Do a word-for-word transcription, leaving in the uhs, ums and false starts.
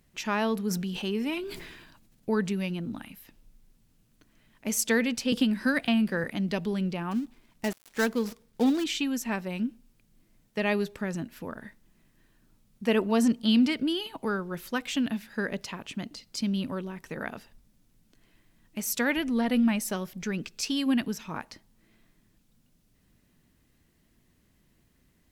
child was behaving or doing in life. I started taking her anger and doubling down as struggles only she was having, that I was present for her. That it wasn't aimed at me or a reflection of her attachment to me or lack thereof. I started letting myself drink tea when it was hot.